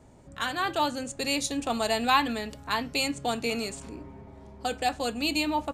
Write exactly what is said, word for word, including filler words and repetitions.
Anna draws inspiration from her environment and paints spontaneously. Her preferred medium of